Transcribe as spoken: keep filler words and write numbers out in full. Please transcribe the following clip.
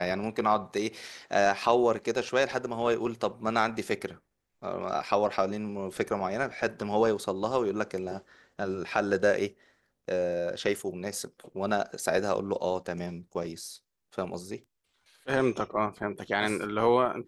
يعني ممكن اقعد ايه، احور كده شويه لحد ما هو يقول طب ما انا عندي فكره، احور حوالين فكره معينه لحد ما هو يوصل لها ويقول لك ال- الحل ده ايه، آه، شايفه مناسب، وانا ساعتها اقول له اه تمام كويس. فاهم قصدي؟ فهمتك اه فهمتك، يعني بس اللي هو